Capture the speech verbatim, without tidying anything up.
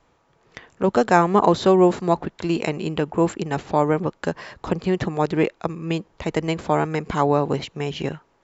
local governments also rose more quickly and in the growth in foreign workers continued to moderate amid tightening foreign manpower measures